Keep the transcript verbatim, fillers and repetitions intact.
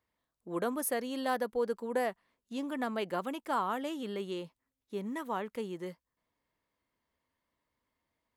உடம்பு சரியில்லாத போது கூட இங்கு நம்மை கவனிக்க ஆளே இல்லையே, என்ன வாழ்க்கை இது!